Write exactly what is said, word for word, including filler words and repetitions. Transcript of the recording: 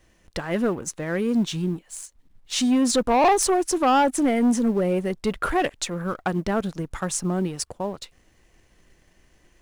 Diva was very ingenious. She used up all sorts of odds and ends in a way that did credit to her undoubtedly parsimonious quality.